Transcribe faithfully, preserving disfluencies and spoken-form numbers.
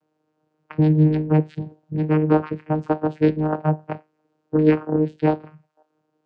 Они не начали, не дождавшись конца последнего акта, уехали из театра.